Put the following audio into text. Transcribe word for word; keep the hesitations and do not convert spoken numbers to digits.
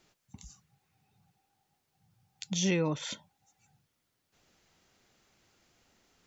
джиос